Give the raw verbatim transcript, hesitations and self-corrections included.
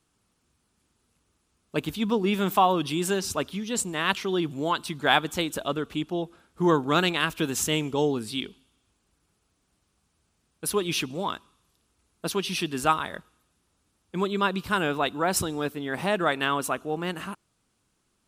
Like if you believe and follow Jesus, like you just naturally want to gravitate to other people who are running after the same goal as you. That's what you should want. That's what you should desire. And what you might be kind of like wrestling with in your head right now is like, well, man, how,